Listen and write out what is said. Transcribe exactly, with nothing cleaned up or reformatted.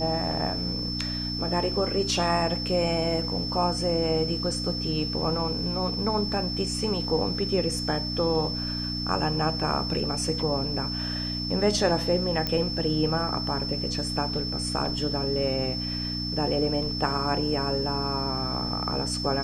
magari con ricerche, con cose di questo tipo, non, non, non tantissimi compiti rispetto all'annata prima seconda. Invece la femmina che è in prima, a parte che c'è stato il passaggio dalle, dalle elementari alla, alla scuola